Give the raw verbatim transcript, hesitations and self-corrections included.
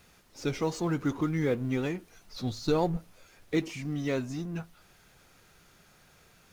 Ses chansons les plus connues et admirées sont Srb, Ecmijazin,